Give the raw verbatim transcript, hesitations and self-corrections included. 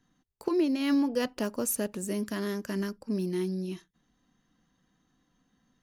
Kumi n'emu gattako ssatu zenkanankana kkumi na nnya.